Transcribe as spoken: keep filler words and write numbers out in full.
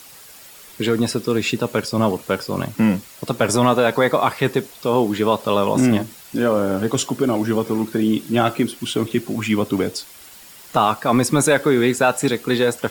Takže hodně se to liší ta persona od persony. Hmm. A ta persona to je jako, jako archetyp toho uživatele vlastně. Hmm. Jo, jo, jako skupina uživatelů, který nějakým způsobem chtějí používat tu věc. Tak a my jsme si jako UXáci řekli, že je